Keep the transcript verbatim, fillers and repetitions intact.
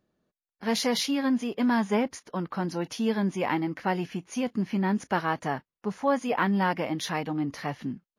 Recherchieren Sie immer selbst und konsultieren Sie einen qualifizierten Finanzberater, bevor Sie Anlageentscheidungen treffen.